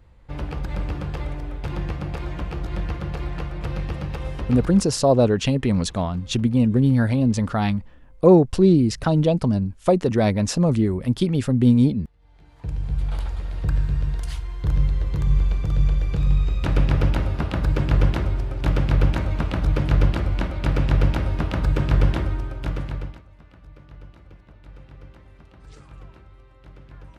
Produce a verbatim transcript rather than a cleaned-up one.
When the princess saw that her champion was gone, she began wringing her hands and crying, "Oh, please, kind gentlemen, fight the dragon, some of you, and keep me from being eaten."